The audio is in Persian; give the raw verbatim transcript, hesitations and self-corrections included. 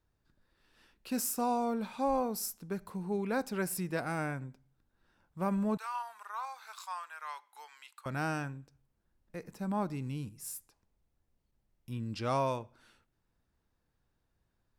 که سال هاست به کهولت رسیده اند و مدام راه خانه را گم می کنند اعتمادی نیست. اینجا